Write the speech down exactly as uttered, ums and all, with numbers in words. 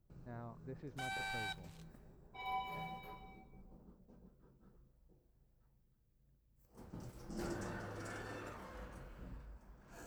Now, this is my proposal.